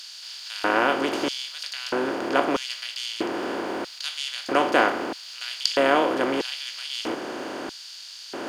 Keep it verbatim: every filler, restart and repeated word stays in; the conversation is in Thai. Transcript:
หาวิธีมาตรการรับมือยังไงดีถ้ามีแบบนอกจากรายนี้แล้วจะมีรายอื่นมาอีก